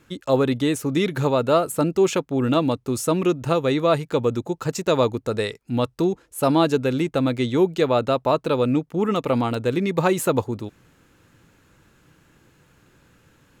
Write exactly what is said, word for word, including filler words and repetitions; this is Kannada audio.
ಅವರಿಗೆ ಸುದೀರ್ಘವಾದ, ಸಂತೋಷಪೂರ್ಣ ಮತ್ತು ಸಮೃದ್ಧ ವೈವಾಹಿಕ ಬದುಕು ಖಚಿತವಾಗುತ್ತದೆ ಮತ್ತು ಸಮಾಜದಲ್ಲಿ ತಮಗೆ ಯೋಗ್ಯವಾದ ಪಾತ್ರವನ್ನು ಪೂರ್ಣ ಪ್ರಮಾಣದಲ್ಲಿ ನಿಭಾಯಿಸಬಹುದು.